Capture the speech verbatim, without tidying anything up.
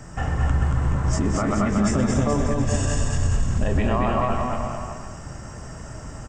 See if I can get this thing focused. Maybe not.